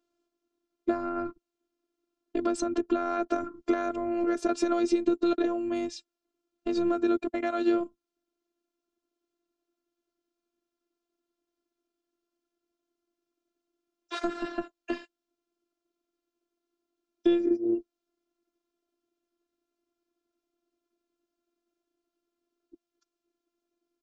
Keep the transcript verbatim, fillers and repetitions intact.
Ya, es bastante plata, claro, gastarse novecientos dólares un mes. Eso es más de lo que me gano yo. Sí, sí, sí.